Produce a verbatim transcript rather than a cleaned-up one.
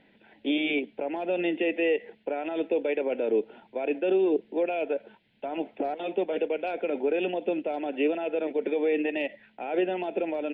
ఈ ప్రమాదం నుంచి అయితే ప్రాణాలతో బయటపడ్డారు. వారిద్దరూ కూడా తాము ప్రాణాలతో బయటపడ్డా అక్కడ గొర్రెలు మొత్తం తమ జీవనాధారం కొట్టుకుపోయిందనే ఆవేదన మాత్రం వాళ్ళ